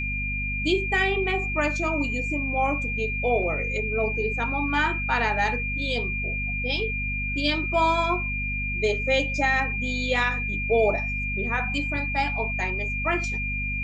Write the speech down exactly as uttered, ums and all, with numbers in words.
This time expression we use it more to give over. Lo utilizamos más para dar tiempo, ¿ok? Tiempo de fecha, días y horas. We have different types of time expression.